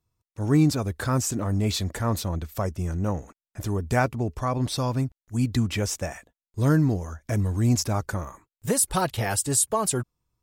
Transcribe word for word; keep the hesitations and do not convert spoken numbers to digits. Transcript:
Marines are the constant our nation counts on to fight the unknown. And through adaptable problem solving, we do just that. Learn more at marines dot com. This podcast is sponsored